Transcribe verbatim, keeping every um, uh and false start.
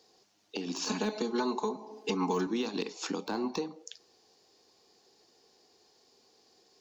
El zarape blanco envolvíale flotante